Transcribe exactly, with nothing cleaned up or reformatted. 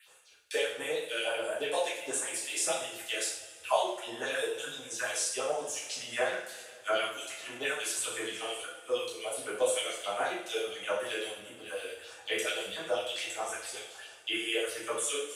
permet euh, à n'importe qui de s'inscrire sans vérification. Donc, l'anonymisation du client euh, pour déterminer que c'est ça que les gens ne veulent pas, autrement dit, ne veulent pas se faire reconnaître, euh, regarder l'anonyme, euh, être anonyme dans toutes les transactions. Et euh, c'est comme ça